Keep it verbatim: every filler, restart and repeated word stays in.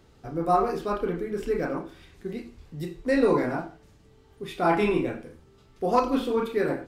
मैं बार बार इस बात को रिपीट इसलिए कर रहा हूँ क्योंकि जितने लोग हैं ना वो स्टार्ट ही नहीं करते, बहुत कुछ सोच के रखते